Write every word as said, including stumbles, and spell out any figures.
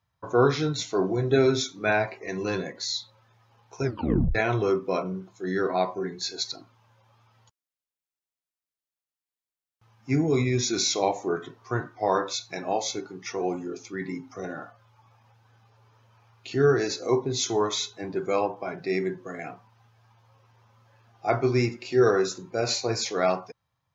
Versions for Windows, Mac, and Linux. Click the Download button for your operating system. You will use this software to print parts and also control your three D printer. Cure is open source and developed by David Brown. I believe Cure is the best slicer out there.